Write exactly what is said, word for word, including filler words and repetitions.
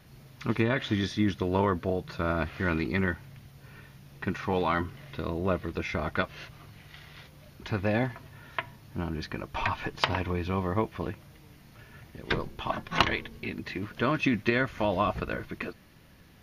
Okay, I actually just used the lower bolt uh, here on the inner control arm to lever the shock up to there. And I'm just going to pop it sideways over, hopefully. It will pop right into. Don't you dare fall off of there, because